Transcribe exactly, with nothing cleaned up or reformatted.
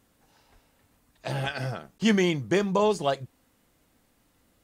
You mean bimbos like